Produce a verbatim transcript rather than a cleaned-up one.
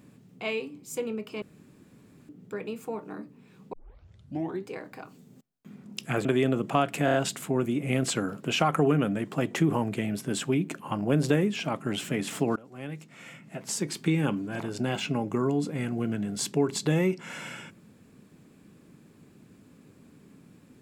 A. Cindy McKinney, Brittany Fortner, or Lori Derrico. As to the end of the podcast for the answer, the Shocker women, they played two home games this week. On Wednesdays, Shockers face Florida Atlantic at six p.m. That is National Girls and Women in Sports Day.